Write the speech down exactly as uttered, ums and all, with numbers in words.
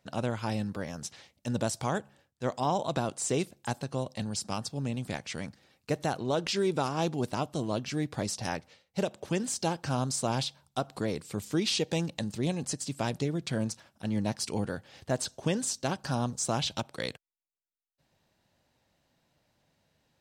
and other high-end brands. And the best part? They're all about safe, ethical, and responsible manufacturing. Get that luxury vibe without the luxury price tag. Hit up quince.com slash upgrade for free shipping and three sixty-five day returns on your next order. That's quince.com slash upgrade.